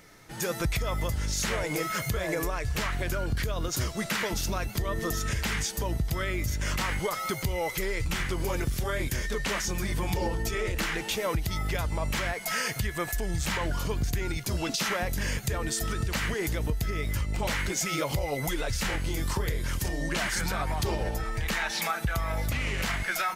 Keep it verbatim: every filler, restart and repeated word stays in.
To the cover, slanging, banging like rocket on colors. We close like brothers, he spoke braids. I rock the bald head, neither one afraid to bust and leave them all dead. In the county, he got my back, giving fools more hooks than he do a track. Down to split the wig of a pig, punk cause he a hog, we like Smokey and Craig. Fool, that's my dog. That's my dog, cause I'm